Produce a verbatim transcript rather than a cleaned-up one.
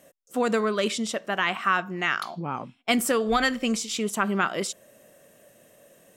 for the relationship that I have now. Wow. And so one of the things that she was talking about is